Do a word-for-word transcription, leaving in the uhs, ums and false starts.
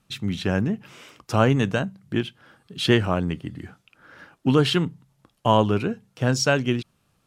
gerçekleşmeyeceğini tayin eden bir şey haline geliyor. Ulaşım ağları kentsel gelişim